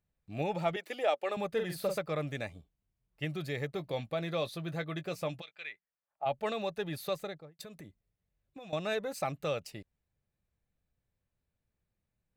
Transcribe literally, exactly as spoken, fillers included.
ମୁଁ ଭାବିଥିଲି ଆପଣ ମୋତେ ବିଶ୍ୱାସ କରନ୍ତି ନାହିଁ, କିନ୍ତୁ ଯେହେତୁ କମ୍ପାନୀର ଅସୁବିଧାଗୁଡ଼ିକ ସମ୍ପର୍କରେ ଆପଣ ମୋତେ ବିଶ୍ୱାସରେ କହିଛନ୍ତି, ମୋ ମନ ଏବେ ଶାନ୍ତ ଅଛି।